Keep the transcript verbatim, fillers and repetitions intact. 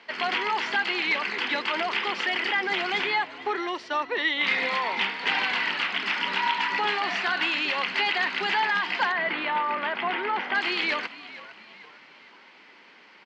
Por los avíos, yo conozco Serrano y Olaya por los avíos. Por los avíos, que después de la feria, ole por los avíos.